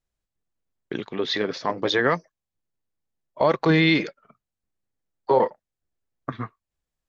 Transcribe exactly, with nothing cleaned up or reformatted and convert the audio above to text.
बिल्कुल उसी का सॉन्ग बजेगा। और कोई को। हाँ,